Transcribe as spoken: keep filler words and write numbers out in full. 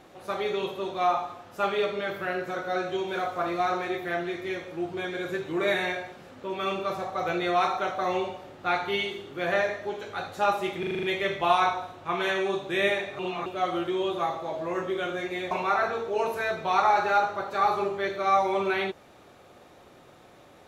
सभी दोस्तों का, सभी अपने फ्रेंड सर्कल, जो मेरा परिवार, मेरी फैमिली के रूप में मेरे से जुड़े हैं, तो मैं उनका सबका धन्यवाद करता हूं, ताकि वह कुछ अच्छा सीखने के बाद हमें वो दें। हम उनका वीडियोस आपको अपलोड भी कर देंगे। हमारा जो कोर्स है बारह हजार पचास रुपए का ऑनलाइन